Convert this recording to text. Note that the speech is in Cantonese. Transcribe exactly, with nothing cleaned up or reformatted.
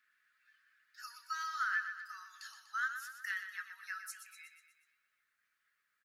土瓜灣港淘灣附近有無幼稚園？